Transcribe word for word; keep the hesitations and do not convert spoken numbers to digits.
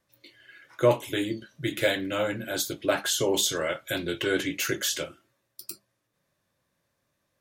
Gottlieb became known as the Black Sorcerer and the Dirty Trickster.